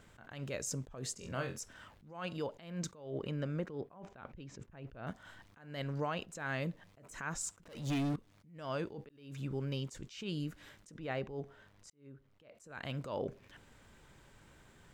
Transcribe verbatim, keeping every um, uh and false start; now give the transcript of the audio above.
and get some post-it notes. Write your end goal in the middle of that piece of paper, and then write down a task that you know or believe you will need to achieve to be able to get to that end goal.